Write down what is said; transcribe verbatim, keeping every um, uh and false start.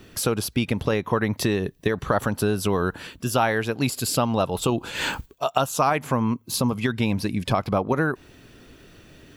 so to speak, and play according to their preferences or desires, at least to some level. So uh, aside from some of your games that you've talked about, what are